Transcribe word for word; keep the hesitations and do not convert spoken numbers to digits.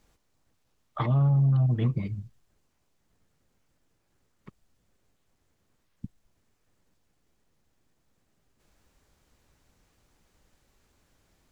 哦，明白。